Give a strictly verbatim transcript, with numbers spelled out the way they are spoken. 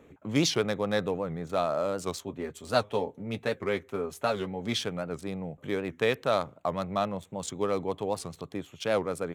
više nego nedovoljni za, za svu djecu. Zato mi taj projekt stavljamo više na razinu prioriteta. Amandmanom smo osigurali gotovo osamsto tisuća eura za